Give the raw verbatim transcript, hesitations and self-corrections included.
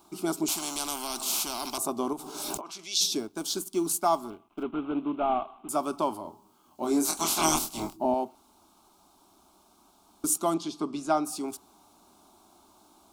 Natychmiast musimy mianować ambasadorów. Oczywiście te wszystkie ustawy, które prezydent Duda zawetował, o języku śląskim, o skończyć to Bizancjum